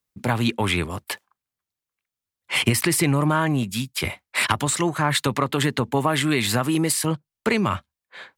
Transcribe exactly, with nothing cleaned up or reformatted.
praví o život. Jestli jsi normální dítě a posloucháš to, protože to považuješ za výmysl, prima.